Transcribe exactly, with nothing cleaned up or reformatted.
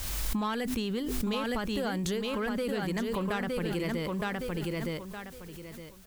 மாலத்தீவில் மே பத்து அன்று குழந்தைகள் தினம் கொண்டாடப்படுகிறது கொண்டாடப்படுகிறது கொண்டாடப்படுகிறது